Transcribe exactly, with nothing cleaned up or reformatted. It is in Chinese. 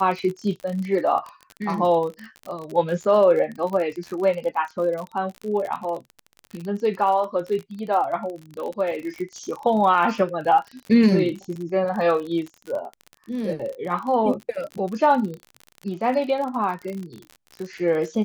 话是计分制的，然后呃我们所有人都会就是为那个打球的人欢呼，然后评分最高和最低的，然后我们都会就是起哄啊什么的，嗯，所以其实真的很有意思。嗯，对，然后我不知道你你在那边的话，跟你就是线